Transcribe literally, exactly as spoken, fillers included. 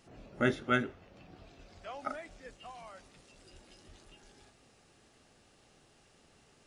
Where's where? Don't make this hard.